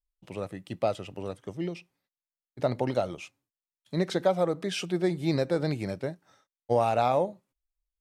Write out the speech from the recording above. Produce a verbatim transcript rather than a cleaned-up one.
όπως γράφει, Κυπάσιος, όπως γράφει και ο φίλος. Ήταν πολύ καλός. Είναι ξεκάθαρο επίσης ότι δεν γίνεται, δεν γίνεται ο Αράο